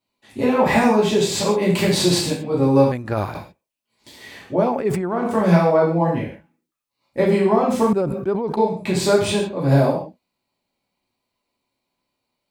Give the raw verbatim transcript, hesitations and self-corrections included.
You know, hell is just so inconsistent with a loving God. Well, if you run from hell, I warn you. If you run from the biblical conception of hell,